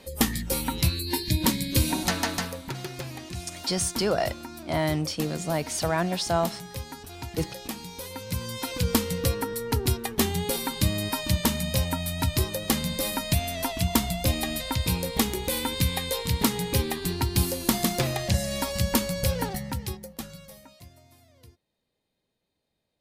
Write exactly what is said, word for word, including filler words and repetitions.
Just do it. And he was like, surround yourself with